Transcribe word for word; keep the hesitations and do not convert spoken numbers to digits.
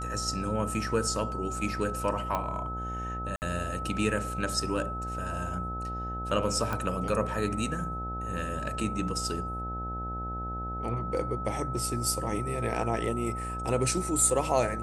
تحس ان هو في شوية صبر وفي شوية فرحة آه، كبيرة في نفس الوقت. ف... فانا بنصحك لو هتجرب حاجة جديدة آه، اكيد دي بالصيد. انا ب- ب- بحب الصيد الصراحه، يعني يعني انا يعني انا بشوفه الصراحه يعني